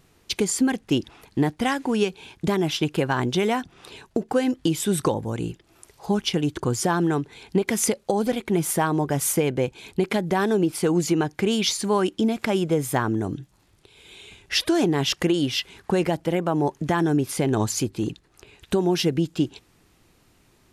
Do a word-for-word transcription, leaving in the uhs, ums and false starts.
smrti na tragu je današnjeg evanđelja u kojem Isus govori: hoće li tko za mnom, neka se odrekne samoga sebe, neka danomice uzima križ svoj i neka ide za mnom. Što je naš križ kojega trebamo danomice nositi? To može biti